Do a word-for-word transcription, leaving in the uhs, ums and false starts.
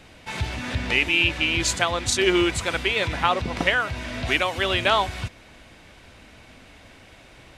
Maybe he's telling Sue who it's going to be and how to prepare. We don't really know.